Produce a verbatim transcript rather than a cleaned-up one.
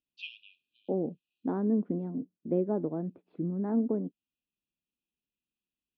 어 나는 그냥 내가 너한테 질문한 거니